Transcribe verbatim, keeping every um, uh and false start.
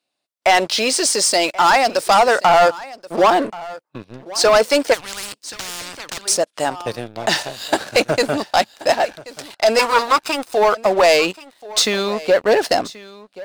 And Jesus is saying, I and the Father are one. Mm-hmm. So I think that really upset them. They didn't like that. They didn't like that. And they were looking for a way to get rid of him.